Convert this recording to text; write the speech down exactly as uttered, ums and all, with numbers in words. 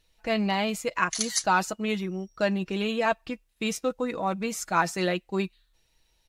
करना है इसे एक्ने स्कार्स अपने रिमूव करने के लिए, या आपके फेस पर कोई और भी स्कार्स है, लाइक कोई